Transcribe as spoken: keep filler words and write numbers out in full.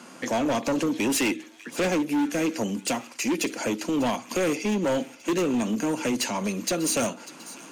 講話當中表示，佢係預計同習主席係通話，佢係希望佢哋能夠係查明真相。